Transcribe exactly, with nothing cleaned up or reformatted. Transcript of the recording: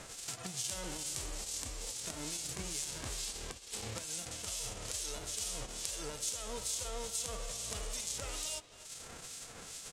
Bella ciao, bella ciao, ciao, ciao, partigiano.